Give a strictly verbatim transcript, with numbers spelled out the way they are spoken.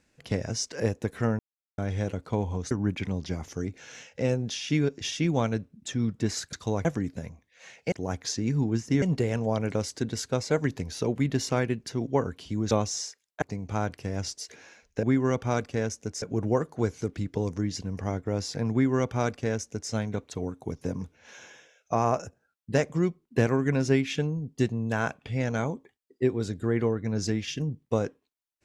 Cast at the current I had a co-host, Original Jeffrey, and she she wanted to discuss collect everything. And Lexi, who was the and Dan wanted us to discuss everything, so we decided to work. He was us acting podcasts. That we were a podcast that would work with the people of Reason and Progress, and we were a podcast that signed up to work with them. Uh, that group, that organization, did not pan out. It was a great organization, but